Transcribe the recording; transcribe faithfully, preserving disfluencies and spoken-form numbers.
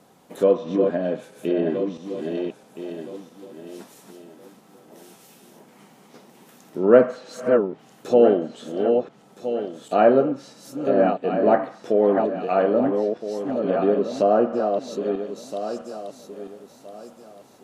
because you have a red polled islands and a black polled island on the other side.